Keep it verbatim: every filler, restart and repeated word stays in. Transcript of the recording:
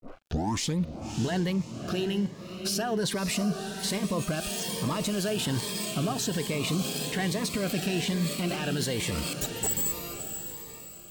Washing, blending, cleaning, cell disruption, sample prep, homogenization, emulsification, transesterification, and atomization.